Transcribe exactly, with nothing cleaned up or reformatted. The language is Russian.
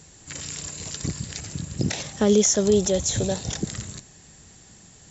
Алиса, выйди отсюда.